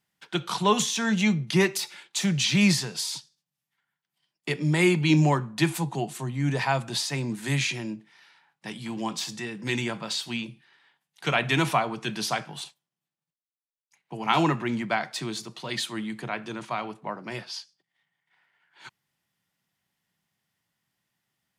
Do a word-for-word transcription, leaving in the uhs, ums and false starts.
The closer you get to Jesus, it may be more difficult for you to have the same vision that you once did. Many of us, we could identify with the disciples. But what I want to bring you back to is the place where you could identify with Bartimaeus.